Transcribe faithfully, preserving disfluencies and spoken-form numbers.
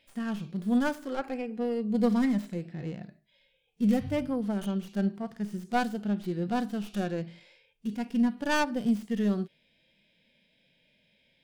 stażu, po dwunastu latach jakby budowania swojej kariery. I dlatego uważam, że ten podcast jest bardzo prawdziwy, bardzo szczery i taki naprawdę inspirujący.